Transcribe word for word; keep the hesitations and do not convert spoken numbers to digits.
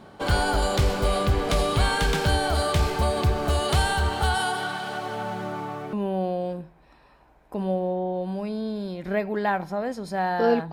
Como, como muy regular, ¿sabes? O sea...